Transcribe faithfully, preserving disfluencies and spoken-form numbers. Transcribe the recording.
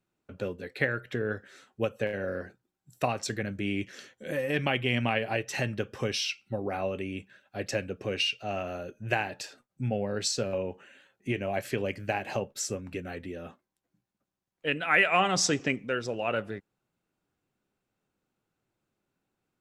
build their character, what their thoughts are going to be. In my game, I, I tend to push morality. I tend to push uh, that more. So, you know, I feel like that helps them get an idea. And I honestly think there's a lot of